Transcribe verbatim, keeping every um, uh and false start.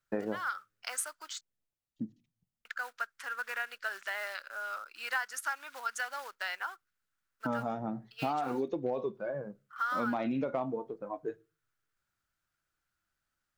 है रहेगा। ना, ऐसा कुछ का वो पत्थर वगैरह निकलता है। अ, ये राजस्थान में बहुत ज्यादा होता है ना, हाँ मतलब हाँ हाँ। ये हाँ जो, वो तो बहुत होता है, हाँ, माइनिंग का काम बहुत होता है वहाँ पे।